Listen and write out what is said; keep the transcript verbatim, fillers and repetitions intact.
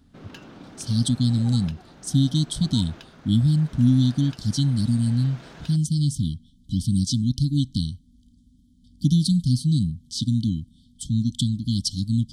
사조가 넘는 세계 최대 외환 보유액을 가진 나라라는 환상에서 벗어나지 못하고 있다. 그들 중 다수는 지금도 중국 정부가 자금을